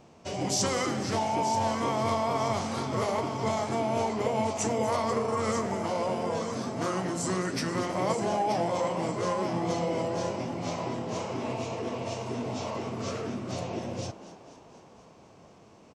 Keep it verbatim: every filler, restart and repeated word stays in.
وسجعنا ربنا لا تحرمنا من ذكر أبعاد الله.